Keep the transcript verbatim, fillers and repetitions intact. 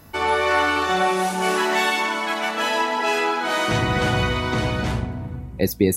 エスビーエス